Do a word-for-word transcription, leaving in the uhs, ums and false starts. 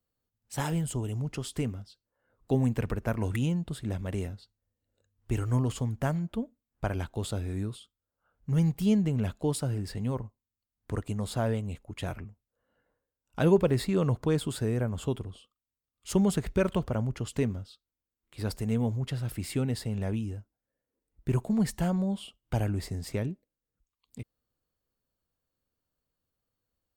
Saben sobre muchos temas, cómo interpretar los vientos y las mareas, pero no lo son tanto para las cosas de Dios. No entienden las cosas del Señor porque no saben escucharlo. Algo parecido nos puede suceder a nosotros. Somos expertos para muchos temas, quizás tenemos muchas aficiones en la vida, pero ¿cómo estamos para lo esencial?